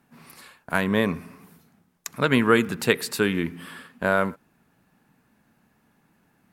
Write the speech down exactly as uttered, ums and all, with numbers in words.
Amen. Let me read the text to you. Um,